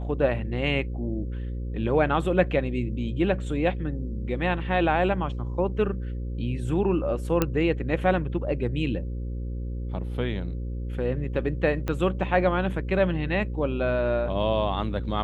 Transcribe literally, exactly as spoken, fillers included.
تاخدها هناك، واللي هو انا عاوز اقول لك يعني بي- بيجي لك سياح من جميع انحاء العالم عشان خاطر يزوروا الاثار ديت، ان هي فعلا بتبقى جميله. حرفيا. فاهمني؟ طب انت انت زرت حاجه معانا فاكرها من هناك ولا؟ اه، عندك